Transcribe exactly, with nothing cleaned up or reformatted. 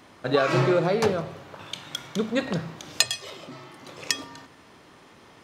Bây giờ cũng chưa thấy không? Nhúc nhích nè.